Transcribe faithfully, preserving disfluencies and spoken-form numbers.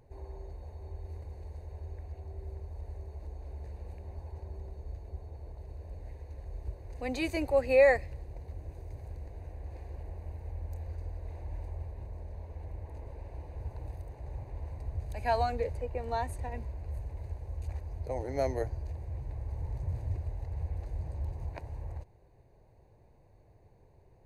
When do you think we'll hear? Like, how long did it take him last time? Don't remember.